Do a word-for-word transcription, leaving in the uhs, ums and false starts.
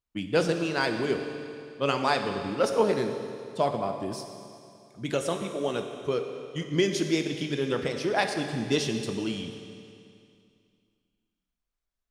be. Doesn't mean I will, but I'm liable to be. Let's go ahead and talk about this, because some people want to put, you, men should be able to keep it in their pants. You're actually conditioned to believe